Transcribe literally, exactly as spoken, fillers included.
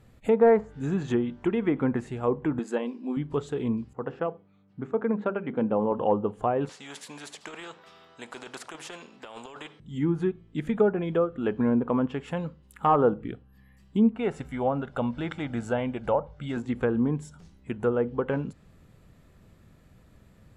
Hey guys, this is Jay. Today we're going to see how to design movie poster in Photoshop. Before getting started, you can download all the files used in this tutorial. Link in the description. Download it, use it. If you got any doubt, let me know in the comment section. I'll help you. In case if you want that completely designed .psd file means, hit the like button.